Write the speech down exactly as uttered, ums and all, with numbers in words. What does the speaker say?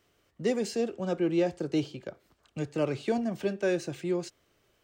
debe ser una prioridad estratégica. Nuestra región enfrenta desafíos